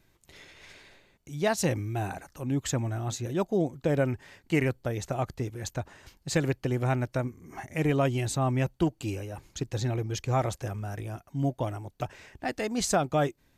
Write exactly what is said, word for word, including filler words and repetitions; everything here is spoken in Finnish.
Jäsenmäärät on yksi semmoinen asia. Joku teidän kirjoittajista, aktiiveista selvitteli vähän näitä eri lajien saamia tukia ja sitten siinä oli myöskin harrastajamääriä mukana, mutta näitä ei missään kai